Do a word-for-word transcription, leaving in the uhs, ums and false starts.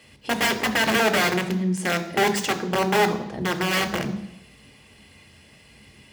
He bent the better bed within himself, inextricable, mingled, and overlapping.